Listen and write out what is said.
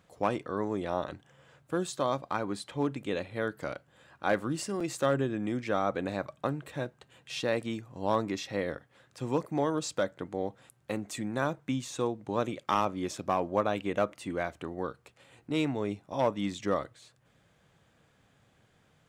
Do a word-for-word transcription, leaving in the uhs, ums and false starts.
quite early on. First off, I was told to get a haircut. I've recently started a new job and I have unkempt, shaggy, longish hair. To look more respectable and to not be so bloody obvious about what I get up to after work, namely all these drugs.